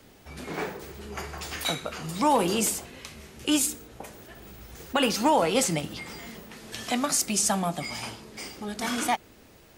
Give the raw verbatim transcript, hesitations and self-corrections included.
Oh, but Roy's... he's... well, he's Roy, isn't he? There must be some other way. Well, I don't know that...